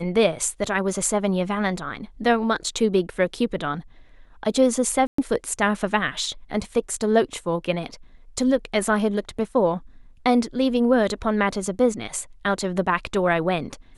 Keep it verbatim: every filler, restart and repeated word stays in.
in this that I was a seven-year Valentine, though much too big for a Cupidon. I chose a seven-foot staff of ash and fixed a loach fork in it, to look as I had looked before, and leaving word upon matters of business, out of the back door I went,